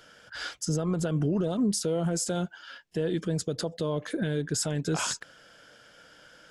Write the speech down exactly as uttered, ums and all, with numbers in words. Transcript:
Zusammen mit seinem Bruder, Sir heißt er, der übrigens bei Top Dog äh, gesigned ist. Ach.